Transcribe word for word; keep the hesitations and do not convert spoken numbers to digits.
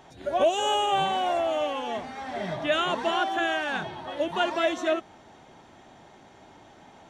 ओ क्या बात है, उमर भाई